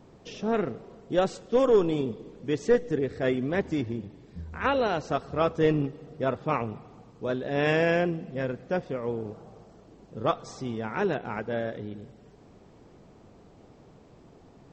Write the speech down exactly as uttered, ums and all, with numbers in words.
الشر يسترني بستر خيمته، على صخرة يرفعني، والآن يرتفع رأسي على أعدائي.